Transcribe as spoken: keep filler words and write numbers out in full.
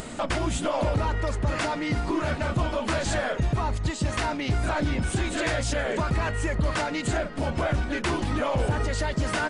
Za późno, lato z parkami, w górach nad wodą w lesie. Bawcie się z nami, zanim przyjdzie jesień. Wakacje kochani, ciepło, pewnie dudnią. Zacieszajcie z nami.